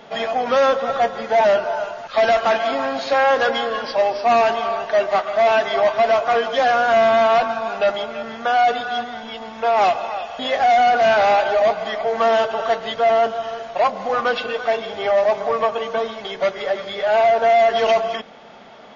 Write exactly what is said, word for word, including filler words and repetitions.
ربكما تكذبان خلق الإنسان من صلصال كالفخار وخلق الجان من مارج من نار بآلاء ربكما تكذبان رب المشرقين ورب المغربين فبأي آلاء ربكما